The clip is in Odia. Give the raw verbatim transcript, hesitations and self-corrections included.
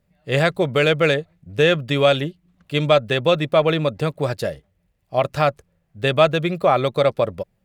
ଏହାକୁ ବେଳେବେଳେ 'ଦେବ୍ ଦିୱାଲି' କିମ୍ବା 'ଦେବ ଦୀପାବଳି' ମଧ୍ୟ କୁହାଯାଏ, ଅର୍ଥାତ୍ ଦେବାଦେବୀଙ୍କ ଆଲୋକର ପର୍ବ ।